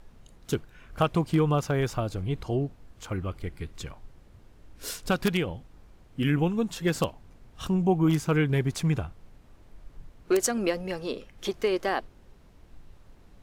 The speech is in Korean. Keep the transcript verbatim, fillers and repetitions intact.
즉 가토 기요마사의 사정이 더욱 절박했겠죠. 자, 드디어 일본군 측에서 항복 의사를 내비칩니다. 의정 몇 명이 기때에다